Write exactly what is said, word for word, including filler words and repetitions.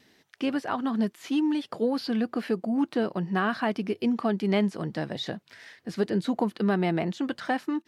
gäbe es auch noch eine ziemlich große Lücke für gute und nachhaltige Inkontinenzunterwäsche. Das wird in Zukunft immer mehr Menschen betreffen